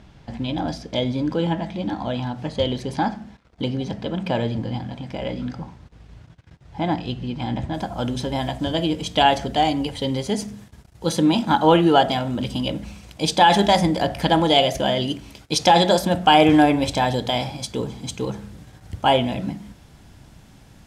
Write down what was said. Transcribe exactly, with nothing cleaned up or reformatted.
रख लेना, बस एल्जीन को यहाँ रख लेना और यहाँ पर सेल्यूलोज के साथ लिख भी सकते हैं अपन कैरोजीन का ध्यान रख लें, कैरोजीन को, है ना। एक ये ध्यान रखना था और दूसरा ध्यान रखना था कि जो स्टार्च होता है इनके सिंथेसिस उसमें, हाँ और भी बातें यहाँ पर लिखेंगे। स्टार्च होता है, खत्म हो जाएगा इसके बाद एल्गी। स्टार्च होता है उसमें पायरिनॉइड में स्टार्च होता है, स्टोर स्टोर पायरिनॉइड में।